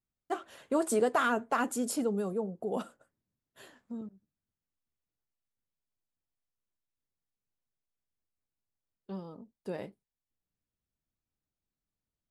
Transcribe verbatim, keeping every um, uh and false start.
有几个大大机器都没有用过。嗯嗯，对，